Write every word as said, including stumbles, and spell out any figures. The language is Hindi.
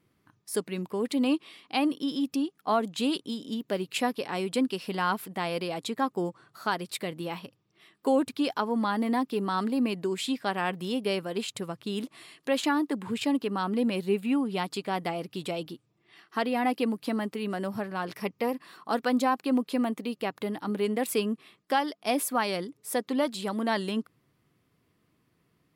सुप्रीम कोर्ट ने एन ई ई टी और जे ई ई परीक्षा के आयोजन के खिलाफ दायर याचिका को खारिज कर दिया है। कोर्ट की अवमानना के मामले में दोषी करार दिए गए वरिष्ठ वकील प्रशांत भूषण के मामले में रिव्यू याचिका दायर की जाएगी। हरियाणा के मुख्यमंत्री मनोहर लाल खट्टर और पंजाब के मुख्यमंत्री कैप्टन अमरिंदर सिंह कल S Y L Sutlej Yamuna link